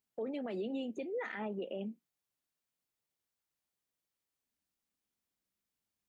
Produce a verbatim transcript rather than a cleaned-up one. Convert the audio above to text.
Ủa nhưng mà diễn viên chính là ai vậy em?